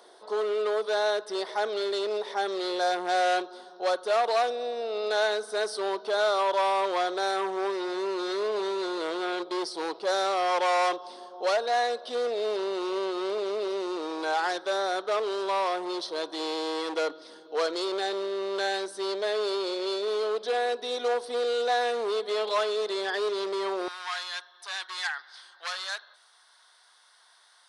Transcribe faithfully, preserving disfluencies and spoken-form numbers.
كل ذات حمل حملها وترى الناس سكارى وما هم بسكارى ولكن عذاب الله شديد ومن الناس من يجادل في الله بغير علم